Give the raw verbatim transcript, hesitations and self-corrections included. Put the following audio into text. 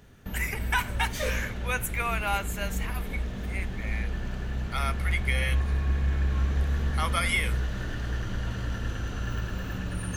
What's going on, Sess? How have you been, man? Uh, pretty good. How about you?